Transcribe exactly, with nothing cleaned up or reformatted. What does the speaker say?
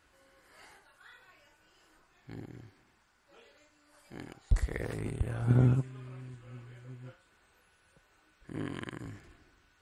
Okay. Um, hmm.